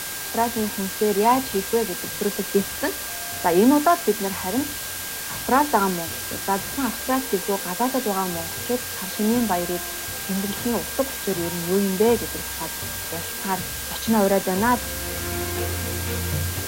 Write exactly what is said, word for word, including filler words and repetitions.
Фразын хүнсээр яаж хийх вэ гэдэг төвлөрөлд хэлсэн. За энэ удаад бид нэр харин Австралид байгаа монголчууд, за зөвхөн Австралид гэлгүй гадаадд байгаа монголчууд цар шинийн баярыг тэмдэглэхийн утга учир ер нь юу юм бэ гэдэг тухайд ярилцахаар зочноо ураад байна.